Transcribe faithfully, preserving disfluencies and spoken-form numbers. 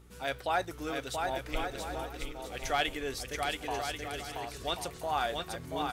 I applied the glue with a small paint. I tried to get it as thick as possible. Once applied, once applied.